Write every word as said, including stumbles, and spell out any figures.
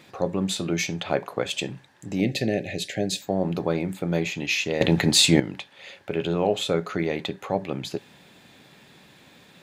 problem solution type question. The internet has transformed the way information is shared and consumed, but it has also created problems that